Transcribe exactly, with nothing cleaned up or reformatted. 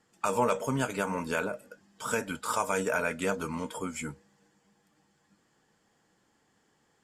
Avant la Première Guerre mondiale, près de travaillent à la gare de Montreux-Vieux.